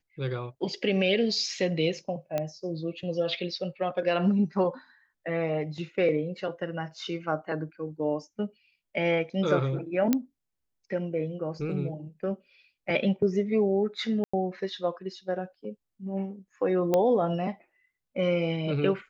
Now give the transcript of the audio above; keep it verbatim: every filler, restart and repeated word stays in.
Legal. Os primeiros C Ds, confesso, os últimos eu acho que eles foram pra uma pegada muito é, diferente, alternativa até do que eu gosto. É, Kings of Aham. Leon, também gosto Uhum. muito. É, inclusive o último festival que eles tiveram aqui não foi o Lola, né? É, eu Uhum.